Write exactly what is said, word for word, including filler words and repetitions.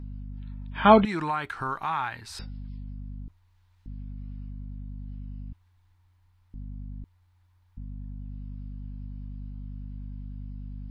How do you like her eyes?